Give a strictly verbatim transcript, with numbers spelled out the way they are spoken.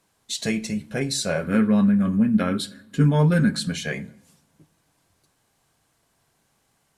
H T T P server running on Windows to my Linux machine.